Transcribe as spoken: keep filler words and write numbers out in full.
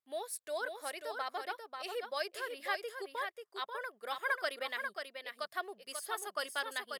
ମୋ ଷ୍ଟୋର ଖରିଦ ବାବଦ ଏହି ବୈଧ ରିହାତି କୁପନ୍ ଆପଣ ଗ୍ରହଣ କରିବେ ନାହିଁ, ଏ କଥା ମୁଁ ବିଶ୍ୱାସ କରିପାରୁ ନାହିଁ।